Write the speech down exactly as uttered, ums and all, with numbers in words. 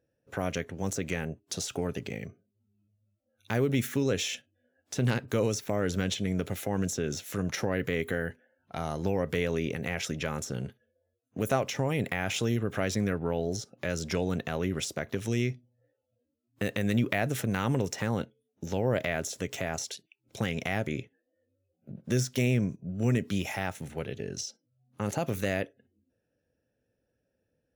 project once again to score the game. I would be foolish to not go as far as mentioning the performances from Troy Baker, uh, Laura Bailey, and Ashley Johnson. Without Troy and Ashley reprising their roles as Joel and Ellie respectively, and, and then you add the phenomenal talent Laura adds to the cast playing Abby, this game wouldn't be half of what it is. On top of that,